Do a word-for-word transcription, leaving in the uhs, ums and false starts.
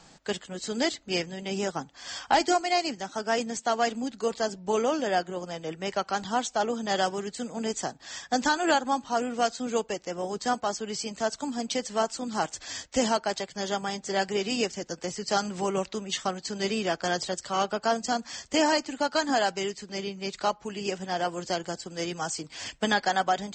Կրկնություններ միևնույն է եղան։ Այդուամենայնիվ նախագահի նստավայր մուտք գործած բոլոր լրագրողներն էլ մեկական հարց տալու հնարավորություն ունեցան։ Ընդհանուր առմամբ հարյուր վաթսուն րոպե տևողությամբ ասուլիսի ընթացքում հնչեց վաթսուն հարց, թե հակաճգնաժամային ծրագրերի եւ թե տնտեսության ոլորտում իշխանությունների իրականացրած քաղաքականության, թե հայ-թուրքական հարաբերությունների ներկա փուլի եւ հնարավոր զարգացումների մասին։ Բնականաբար